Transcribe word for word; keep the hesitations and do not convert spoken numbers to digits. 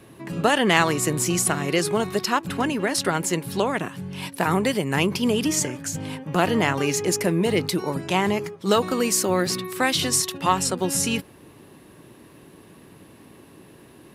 Bud and Allie's in Seaside is one of the top twenty restaurants in Florida. Founded in nineteen eighty-six, Bud and Allie's is committed to organic, locally sourced, freshest possible seafood.